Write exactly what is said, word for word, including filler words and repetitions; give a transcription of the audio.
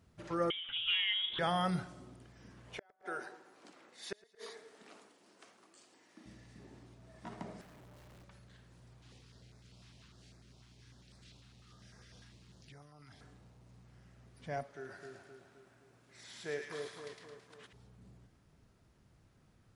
For John chapter six. John chapter six.